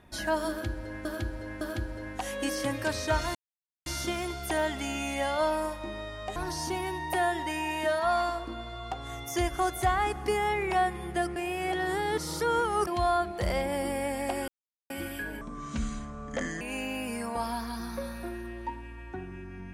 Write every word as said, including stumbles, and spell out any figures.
一千个伤心的理由，伤心的理由，最后在别人的笔里输我被遗忘。